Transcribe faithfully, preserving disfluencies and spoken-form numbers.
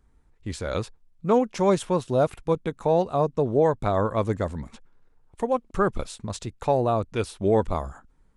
He says, "No choice was left but to call out the war power of the government." For what purpose must he call out this war power?